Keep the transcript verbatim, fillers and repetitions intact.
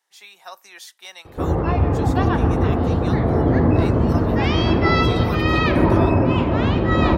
healthier skin and coat, just looking and acting younger. They love it.